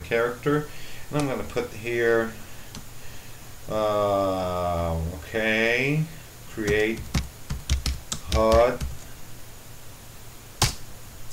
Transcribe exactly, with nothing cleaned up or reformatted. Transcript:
character. And I'm going to put here, uh, okay, create H U D